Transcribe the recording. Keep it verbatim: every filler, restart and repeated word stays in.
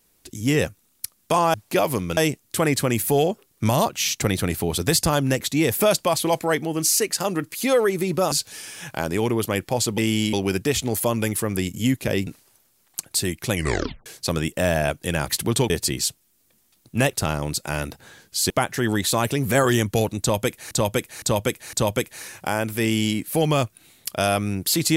year by government. twenty twenty-four, March twenty twenty-four, so this time next year, First Bus will operate more than six hundred pure E V buses, and the order was made possible with additional funding from the U K to clean some of the air in our... We'll talk cities, neck towns and battery recycling, very important topic, topic, topic, topic, and the former um, C T O